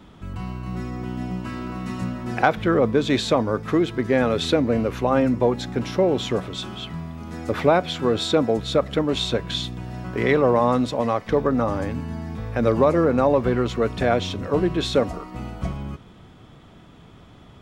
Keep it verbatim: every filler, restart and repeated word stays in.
After a busy summer, crews began assembling the flying boat's control surfaces. The flaps were assembled September sixth, the ailerons on October ninth, and the rudder and elevators were attached in early December.